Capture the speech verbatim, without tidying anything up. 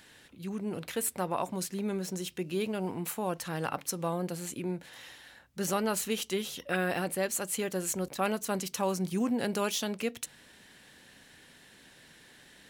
Juden und Christen, aber auch Muslime müssen sich begegnen, um Vorurteile abzubauen. Das ist ihm besonders wichtig. Er hat selbst erzählt, dass es nur zweihundertzwanzigtausend Juden in Deutschland gibt.